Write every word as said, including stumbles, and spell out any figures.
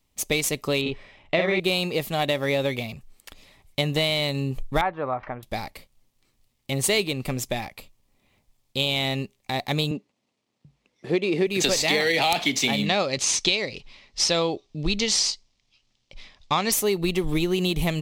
It's basically every game, if not every other game. And then Radulov comes back. And Sagan comes back. And, I, I mean, who do you, who do you it's put down? It's a scary down? hockey team. I know, it's scary. So we just, honestly, we really need him